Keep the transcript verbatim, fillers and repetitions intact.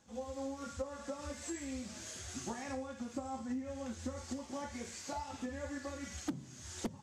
One of the worst starts I've seen. Brandon went to the top of the hill and struck, looked like it stopped, and everybody